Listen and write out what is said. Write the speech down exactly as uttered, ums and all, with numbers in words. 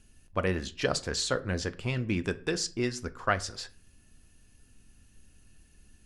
But it is just as certain as it can be that this is the crisis.